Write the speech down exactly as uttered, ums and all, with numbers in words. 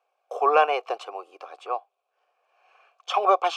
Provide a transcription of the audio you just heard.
곤란해했던 제목이기도 하죠. 천구백팔십구